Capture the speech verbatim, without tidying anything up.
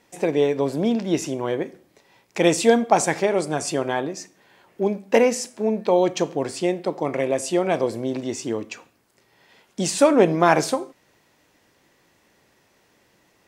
de dos mil diecinueve creció en pasajeros nacionales un tres punto ocho por ciento con relación a dos mil dieciocho. Y solo en marzo